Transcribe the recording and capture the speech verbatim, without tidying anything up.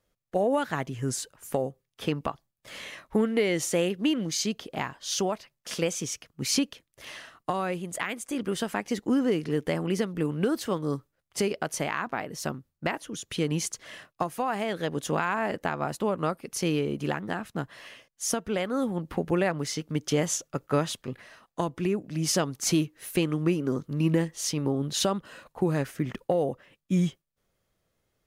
borgerrettighedsforkæmper. Hun øh, sagde, min musik er sort klassisk musik, og hendes egen stil blev så faktisk udviklet, da hun ligesom blev nødtvunget til at tage arbejde som værtshuspianist. Og for at have et repertoire, der var stort nok til de lange aftener, så blandede hun populær musik med jazz og gospel, og blev ligesom til fænomenet Nina Simone, som kunne have fyldt år i